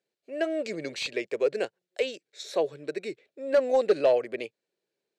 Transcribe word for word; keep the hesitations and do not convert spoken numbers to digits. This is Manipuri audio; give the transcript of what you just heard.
ꯅꯪꯒꯤ ꯃꯤꯅꯨꯡꯁꯤ ꯂꯩꯇꯕ ꯑꯗꯨꯅ ꯑꯩ ꯁꯥꯎꯍꯟꯕꯗꯒꯤ ꯅꯪꯉꯣꯟꯗ ꯂꯥꯎꯔꯤꯕꯅꯤ꯫